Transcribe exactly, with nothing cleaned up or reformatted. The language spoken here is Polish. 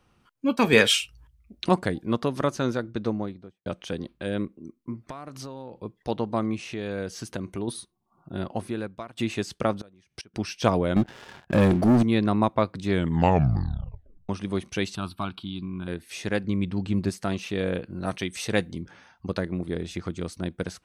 no to wiesz. Okej, okay, no to wracając jakby do moich doświadczeń. Bardzo podoba mi się System Plus. O wiele bardziej się sprawdza niż przypuszczałem. Głównie na mapach, gdzie mam możliwość przejścia z walki w średnim i długim dystansie, raczej w średnim, bo tak jak mówię, jeśli chodzi o snajperską